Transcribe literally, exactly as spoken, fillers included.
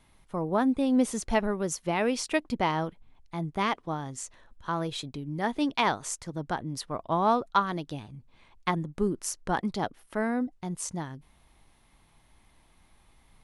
For one thing Missus Pepper was very strict about, and that was Polly should do nothing else till the buttons were all on again, and the boots buttoned up firm and snug.